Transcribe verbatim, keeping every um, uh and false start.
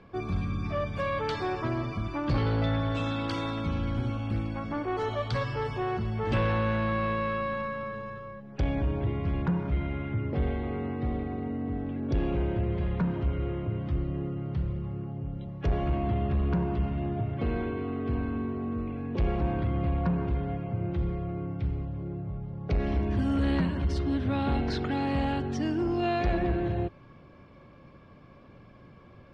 Cry out to